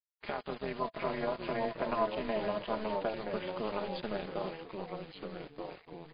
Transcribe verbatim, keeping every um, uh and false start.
Cafodd ei wobrwyo trwy ei benodi aelod o nifer o bwyllgorau seneddol.